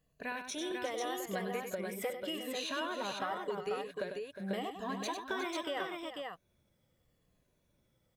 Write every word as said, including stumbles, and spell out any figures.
प्राचीन कैलाश मंदिर परिसर के विशाल आकार को देखकर मैं भौंचक्का रह गया।